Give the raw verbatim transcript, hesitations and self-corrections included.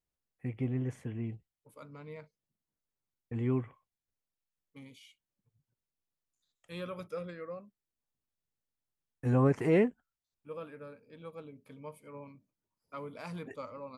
الجنيه الاسترليني. وفي ألمانيا؟ اليورو. ماشي. إيه هي لغة أهل إيران؟ لغة ايه؟ اللغة الإيران، إيه اللغة اللي بيتكلموها في إيران؟ أو الأهل بتوع إيران